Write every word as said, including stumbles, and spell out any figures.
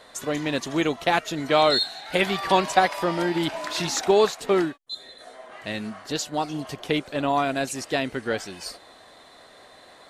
Three minutes, Whittle, catch and go. Heavy contact from Moody. She scores two. And just one to keep an eye on as this game progresses.